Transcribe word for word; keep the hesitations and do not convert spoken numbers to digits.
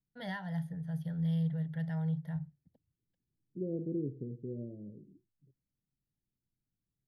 Me daba la sensación de héroe el protagonista. No, por eso, o sea,